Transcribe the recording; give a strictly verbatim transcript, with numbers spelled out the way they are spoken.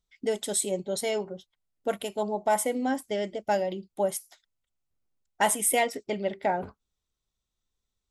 de ochocientos euros, porque como pasen más deben de pagar impuestos. Así sea el, el mercado.